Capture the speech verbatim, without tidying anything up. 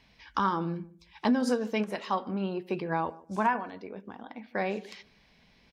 Um, and those are the things that help me figure out what I want to do with my life, right?